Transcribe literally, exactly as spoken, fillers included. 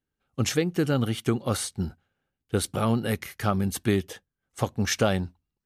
und schwenkte dann Richtung Osten. Das Brauneck kam ins Bild, Fockenstein.